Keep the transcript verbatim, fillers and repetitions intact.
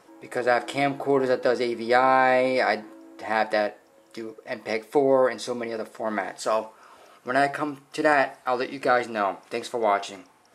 because I have camcorders that does A V I, I have that do M P E G four and so many other formats. So when I come to that, I'll let you guys know. Thanks for watching.